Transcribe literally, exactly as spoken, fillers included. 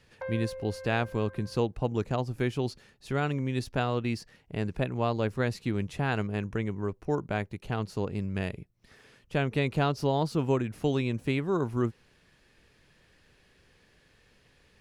Municipal staff will consult public health officials surrounding municipalities and the Pet and Wildlife Rescue in Chatham and bring a report back to Council in May. Chatham County Council also voted fully in favor of re-